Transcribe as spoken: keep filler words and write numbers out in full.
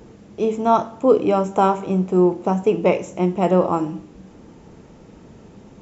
if not put your stuff into plastic bags and pedal on